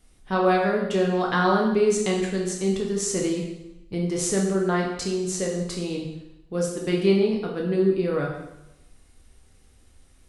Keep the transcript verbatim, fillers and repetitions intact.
However, General Allenby's entrance into the city in December nineteen seventeen was the beginning of a new era.